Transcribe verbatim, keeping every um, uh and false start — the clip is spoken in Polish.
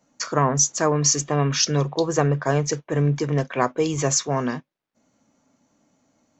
schron z całym systemem sznurków zamykających prymitywne klapy i zasłony.